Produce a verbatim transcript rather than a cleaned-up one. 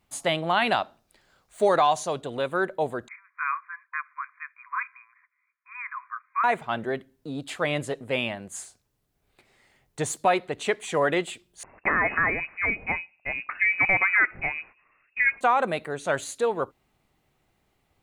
Mustang lineup. Ford also delivered over two thousand F one fifty Lightnings and over five hundred E-Transit vans. Despite the chip shortage, automakers are still reporting